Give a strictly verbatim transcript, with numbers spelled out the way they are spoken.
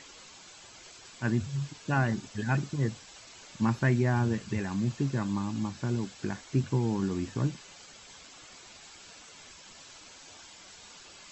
A ti te gusta el, el arte más allá de, de la música, más, más a lo plástico o lo visual.